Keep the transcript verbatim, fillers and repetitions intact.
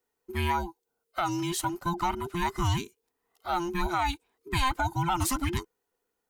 बेयाव आंनि समखौ गारनो फैयाखै। आं बेवहाय बे फावखौ लानोसो फैदों।